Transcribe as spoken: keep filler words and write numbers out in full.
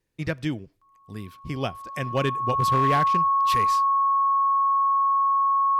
Johnny Depp do leave. He left. And what did what was her reaction? Chase.